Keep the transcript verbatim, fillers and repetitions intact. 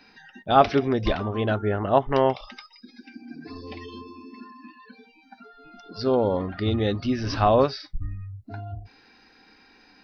Ja, pflücken wir die Amarena-Beeren auch noch. So, gehen wir in dieses Haus.